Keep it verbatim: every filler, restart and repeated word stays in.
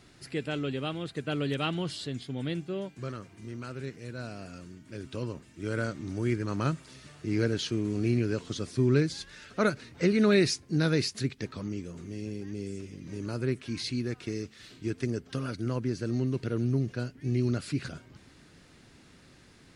¿Qué tal lo llevamos? ¿Qué tal lo llevamos en su momento? Bueno, mi madre era el todo. Yo era muy de mamá y yo era su niño de ojos azules. Ahora, ella no es nada estricta conmigo. Mi, mi, mi madre quisiera que yo tenga todas las novias del mundo, pero nunca ni una fija.